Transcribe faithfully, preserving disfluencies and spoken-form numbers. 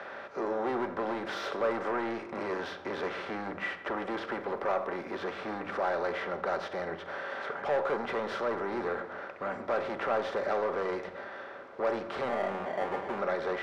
we would believe slavery is, is a huge, to reduce people to property is a huge violation of God's standards. Right. Paul couldn't change slavery either, right. but he tries to elevate what he can of the humanization